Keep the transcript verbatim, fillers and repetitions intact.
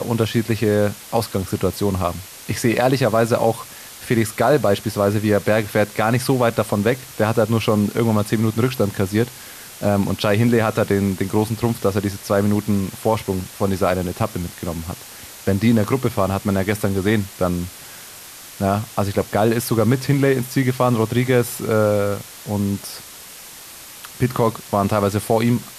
unterschiedliche Ausgangssituationen haben. Ich sehe ehrlicherweise auch Felix Gall beispielsweise, wie er Berge fährt, gar nicht so weit davon weg. Der hat halt nur schon irgendwann mal zehn Minuten Rückstand kassiert. Ähm, und Jai Hindley hat halt den, den großen Trumpf, dass er diese zwei Minuten Vorsprung von dieser einen Etappe mitgenommen hat. Wenn die in der Gruppe fahren, hat man ja gestern gesehen, dann, ja, also ich glaube, Gall ist sogar mit Hindley ins Ziel gefahren, Rodriguez äh, und Pidcock waren teilweise vor ihm,